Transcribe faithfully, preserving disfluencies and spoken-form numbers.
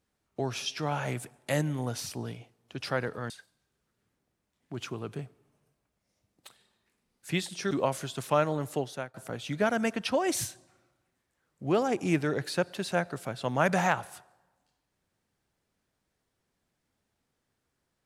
or strive endlessly to try to earn? Which will it be? If he's the true, offers the final and full sacrifice, you got to make a choice. Will I either accept his sacrifice on my behalf